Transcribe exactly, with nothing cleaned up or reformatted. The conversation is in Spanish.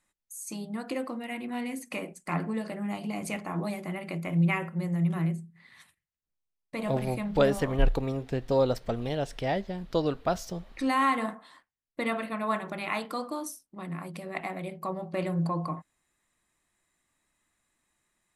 Si no quiero comer animales, que calculo que en una isla desierta voy a tener que terminar comiendo animales, pero por O puedes terminar ejemplo, comiéndote todas las palmeras que haya, todo el pasto. claro, pero por ejemplo, bueno, pone, hay cocos, bueno, hay que ver, a ver cómo pela un coco.